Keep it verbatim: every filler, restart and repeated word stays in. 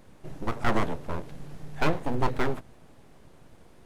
whatever report, and in the time